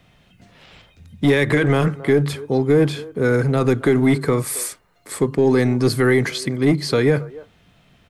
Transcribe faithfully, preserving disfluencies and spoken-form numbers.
Yeah, good man. Good, all good. Uh, another good week of football in this very interesting league. So yeah.